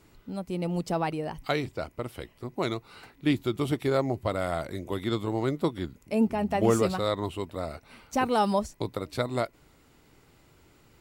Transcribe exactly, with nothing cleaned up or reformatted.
no tiene mucha variedad. Ahí está, perfecto. Bueno, listo, entonces quedamos para en cualquier otro momento que vuelvas a darnos otra... Charlamos. Otra charla.